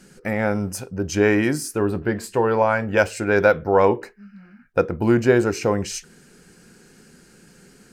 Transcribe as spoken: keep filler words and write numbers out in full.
and the Jays. There was a big storyline yesterday that broke, mm-hmm. that the Blue Jays are showing sh-